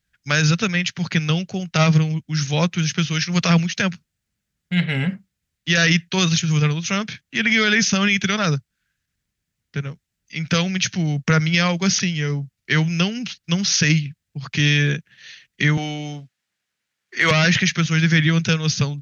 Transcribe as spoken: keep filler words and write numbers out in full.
mas exatamente porque não contavam os votos das pessoas que não votavam há muito tempo. Uhum. E aí todas as pessoas votaram no Trump e ele ganhou a eleição e ninguém entendeu nada. Entendeu? Então, tipo, pra mim é algo assim, eu, eu não, não sei, porque eu, eu acho que as pessoas deveriam ter a noção